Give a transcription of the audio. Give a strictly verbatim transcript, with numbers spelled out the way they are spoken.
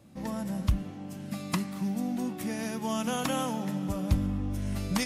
Bwana nikumbuke, Bwana naomba